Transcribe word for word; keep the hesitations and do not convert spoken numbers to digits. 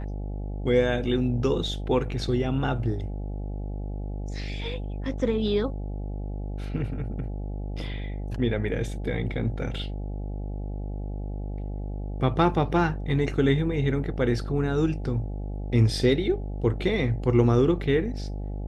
Voy a darle un dos porque soy amable. Atrevido. Mira, mira, este te va a encantar. Papá, papá, en el colegio me dijeron que parezco un adulto. ¿En serio? ¿Por qué? ¿Por lo maduro que eres?